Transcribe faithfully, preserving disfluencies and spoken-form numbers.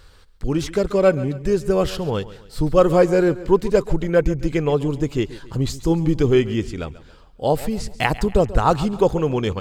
পরিষ্কার করার নির্দেশ দেওয়ার সময় সুপারভাইজারের প্রতিটা খুঁটিনাটির দিকে নজর দেখে আমি স্তম্ভিত হয়ে গিয়েছিলাম। অফিস এতটা দাগহীন কখনো মনে হয়নি!